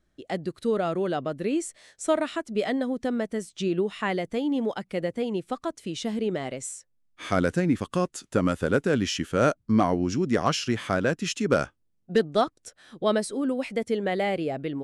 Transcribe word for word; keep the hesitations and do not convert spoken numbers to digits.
الدكتورة رولا بدريس صرحت بأنه تم تسجيل حالتين مؤكدتين فقط في شهر مارس. حالتين فقط تماثلتا للشفاء مع وجود عشر حالات اشتباه. بالضبط، ومسؤول وحدة الملاريا بالم...